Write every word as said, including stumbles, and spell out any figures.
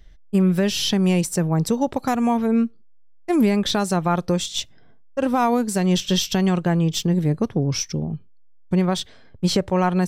Im wyższe miejsce w łańcuchu pokarmowym, tym większa zawartość trwałych zanieczyszczeń organicznych w jego tłuszczu. Ponieważ misie polarne